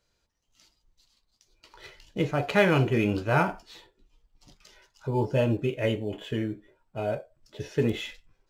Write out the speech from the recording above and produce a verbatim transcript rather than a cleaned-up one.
If I carry on doing that, I will then be able to uh, to finish